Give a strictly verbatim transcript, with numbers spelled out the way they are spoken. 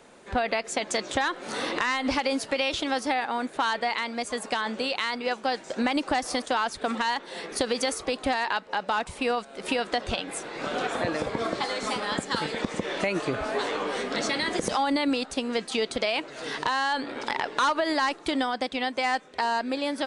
products, et cetera. And her inspiration was her own father and Missus Gandhi, and we have got many questions to ask from her. So we just speak to her ab about few of few of the things. Hello. Hello, Shahnaz. How are you? Thank you. Shahnaz, it's honor meeting with you today. Um, I would like to know that you know there are uh, millions of